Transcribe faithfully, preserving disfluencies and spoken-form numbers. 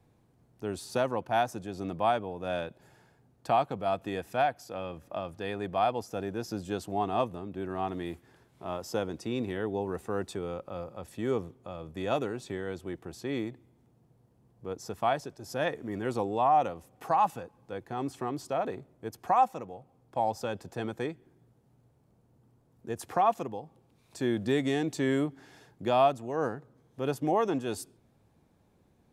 There's several passages in the Bible that talk about the effects of, of daily Bible study. This is just one of them, Deuteronomy uh, seventeen here. We'll refer to a, a, a few of, of the others here as we proceed. But suffice it to say, I mean, there's a lot of profit that comes from study. It's profitable, Paul said to Timothy. It's profitable to dig into God's Word, but it's more than just